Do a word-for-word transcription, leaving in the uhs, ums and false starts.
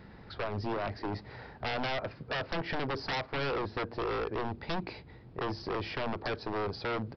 X, Y, and Z axes. Uh, now, a, a function of the software is that uh, in pink is, is shown the parts of the S O R D